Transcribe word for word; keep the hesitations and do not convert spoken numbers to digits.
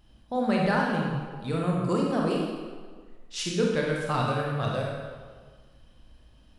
Oh, my darling, you're not going away? She looked at her father and mother.